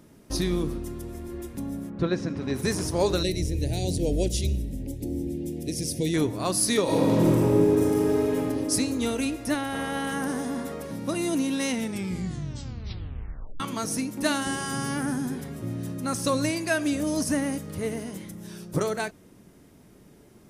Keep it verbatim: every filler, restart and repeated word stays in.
to, to listen to this. This is for all the ladies in the house who are watching. This is for you. I'll see you. Signorita, Oyunileni, Mamacita, Nasolinga music, product.